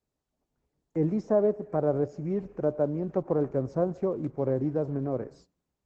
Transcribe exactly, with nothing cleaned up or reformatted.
Elizabeth para recibir tratamiento por el cansancio y por heridas menores.